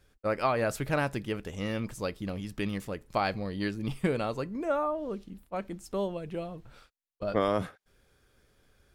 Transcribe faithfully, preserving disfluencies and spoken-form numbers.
They're like, oh yeah, so we kind of have to give it to him because like, you know, he's been here for like five more years than you. And I was like, no, like he fucking stole my job. But uh,